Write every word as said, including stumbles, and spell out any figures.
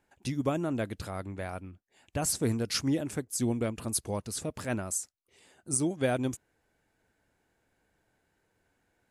die übereinander getragen werden. Das verhindert Schmierinfektionen beim Transport des Verbrenners. So werden im